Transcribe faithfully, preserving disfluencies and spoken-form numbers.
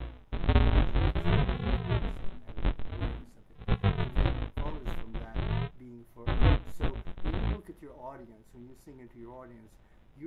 Audience, when you sing into your audience,